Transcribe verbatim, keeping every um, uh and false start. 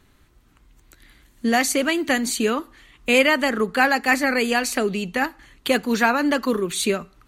La seva intenció era derrocar la casa reial saudita, que acusaven de corrupció.